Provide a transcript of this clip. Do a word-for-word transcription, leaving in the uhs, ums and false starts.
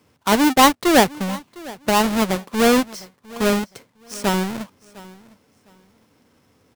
I'll be back directly, but I have a great, great sorrow.